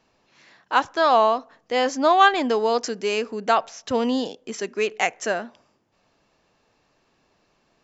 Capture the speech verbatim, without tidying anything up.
After all, there is no one in the world today who doubts Tony is a great actor